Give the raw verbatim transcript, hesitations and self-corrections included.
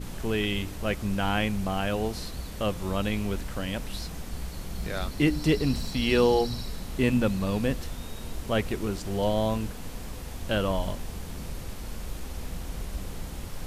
like nine miles of running with cramps. Yeah. It didn't feel in the moment like it was long at all.